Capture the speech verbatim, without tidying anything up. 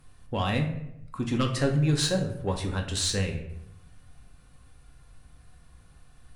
Why could you not tell him yourself what you had to say?